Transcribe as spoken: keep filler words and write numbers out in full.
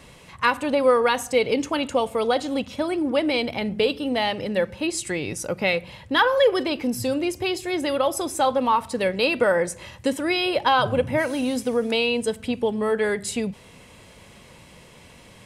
after they were arrested in twenty twelve for allegedly killing women and baking them in their pastries, okay? Not only would they consume these pastries, they would also sell them off to their neighbors. The three uh, would apparently use the remains of people murdered to